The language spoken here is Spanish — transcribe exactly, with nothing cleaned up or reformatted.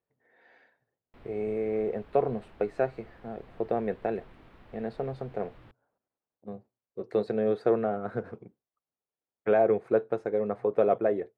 Eh, entornos, paisajes, ah, fotos ambientales. Y en eso nos centramos. ¿No? Entonces no voy a usar una, claro, un flash para sacar una foto a la playa.